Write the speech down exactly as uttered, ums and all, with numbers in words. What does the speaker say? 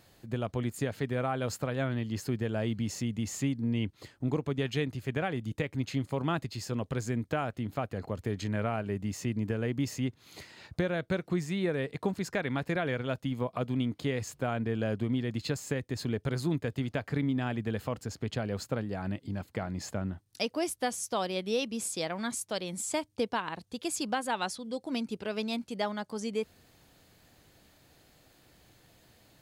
della Polizia Federale Australiana negli studi della A B C di Sydney. Un gruppo di agenti federali e di tecnici informatici sono presentati infatti al quartier generale di Sydney dell'A B C per perquisire e confiscare materiale relativo ad un'inchiesta del duemiladiciassette sulle presunte attività criminali delle forze speciali australiane in Afghanistan. E questa storia di A B C era una storia in sette parti che si basava su documenti provenienti da una cosiddetta